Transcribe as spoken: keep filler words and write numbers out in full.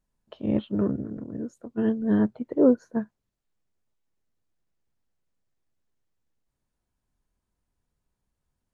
Que no, no, no me gusta para nada. ¿A ti te gusta?